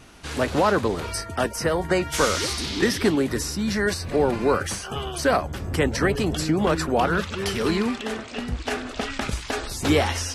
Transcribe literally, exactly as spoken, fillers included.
like water balloons, until they burst. This can lead to seizures or worse. So, can drinking too much water kill you? Yes.